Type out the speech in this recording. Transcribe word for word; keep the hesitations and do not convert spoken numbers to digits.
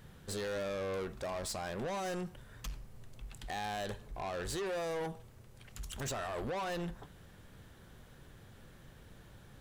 zero dollar sign one, add R zero, or sorry, R one,